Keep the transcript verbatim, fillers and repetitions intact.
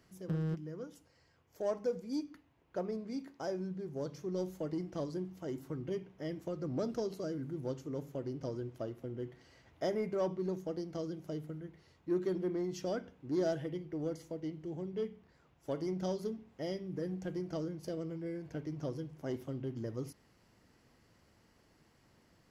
seventy levels. For the week, coming week, I will be watchful of fourteen thousand five hundred, and for the month also I will be watchful of fourteen thousand five hundred. Any drop below fourteen thousand five hundred, you can remain short. We are heading towards fourteen thousand two hundred, fourteen thousand, and then thirteen thousand seven hundred and thirteen thousand five hundred levels.